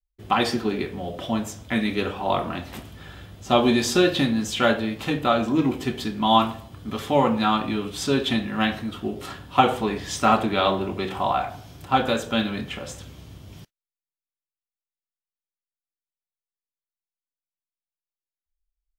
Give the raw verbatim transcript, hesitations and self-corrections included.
basically get more points and you get a higher ranking. So with your search engine strategy, keep those little tips in mind. Before you know it, your search engine rankings will hopefully start to go a little bit higher. Hope that's been of interest.